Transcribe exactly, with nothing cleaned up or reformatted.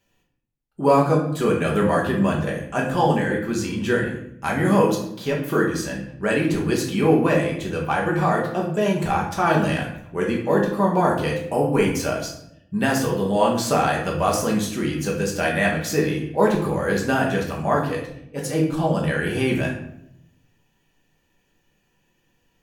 Welcome to another Market Monday on Culinary Cuisine Journey. I'm your host, Kim Ferguson, ready to whisk you away to the vibrant heart of Bangkok, Thailand, where the haute decor market awaits us. Nestled alongside the bustling streets of this dynamic city, haute decor is not just a market, it's a culinary haven.